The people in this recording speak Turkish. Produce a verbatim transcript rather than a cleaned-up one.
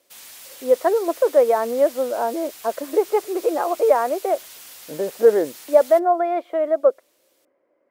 Ya tanımasa da yani yazın hani hakaret etmeyin ama yani de. Beslerin. Ya ben olaya şöyle bak.